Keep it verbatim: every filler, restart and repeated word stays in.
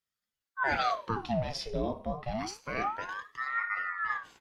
Pochi mesi dopo Gast ebbe